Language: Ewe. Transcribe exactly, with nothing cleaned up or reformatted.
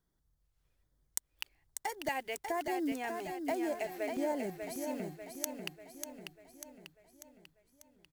Eda ɖeka ɖe miame eye evelia le ɖusi me.